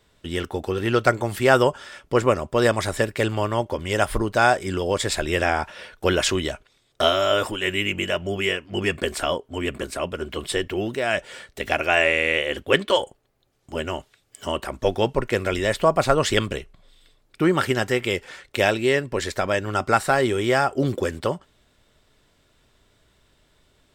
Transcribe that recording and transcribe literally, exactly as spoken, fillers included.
y el cocodrilo tan confiado, pues bueno, podíamos hacer que el mono comiera fruta y luego se saliera con la suya. Ah, Julianini, mira, muy bien, muy bien pensado, muy bien pensado, pero entonces tú que te cargas el cuento. Bueno, no, tampoco, porque en realidad esto ha pasado siempre. Tú imagínate que, que alguien pues estaba en una plaza y oía un cuento.